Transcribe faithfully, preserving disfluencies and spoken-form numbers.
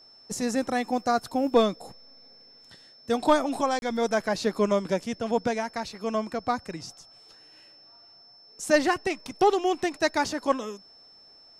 precisa entrar em contato com o banco. Tem um, um colega meu da Caixa Econômica aqui, então vou pegar a Caixa Econômica para Cristo. Você já tem que, todo mundo tem que ter Caixa Econômica.